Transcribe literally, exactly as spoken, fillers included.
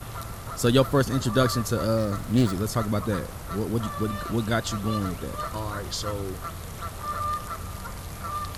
So your first introduction to uh, music, let's talk about that. What what, what what got you going with that? All right, so